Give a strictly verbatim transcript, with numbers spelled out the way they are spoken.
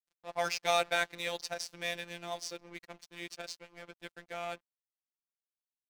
a harsh God back in the Old Testament, and then all of a sudden we come to the New Testament, we have a different God.